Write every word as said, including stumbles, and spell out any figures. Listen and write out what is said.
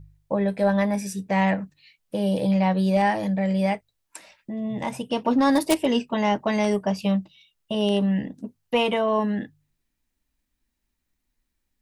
o lo que van a necesitar eh, en la vida, en realidad. Mm, Así que pues no, no estoy feliz con la, con la educación. Em, pero